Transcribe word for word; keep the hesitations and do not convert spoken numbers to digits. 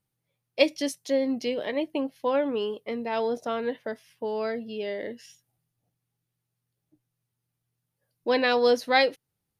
It just didn't do anything for me, and I was on it for four years. When I was right